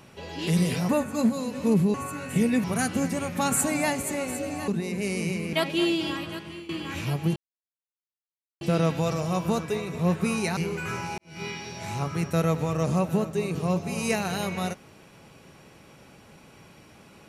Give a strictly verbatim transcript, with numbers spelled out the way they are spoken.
আমরা দুজন পাশে আইছে নাকি আমি তোর বড় হব তুই হবি আমি তোর বড় হব তুই হবি আমার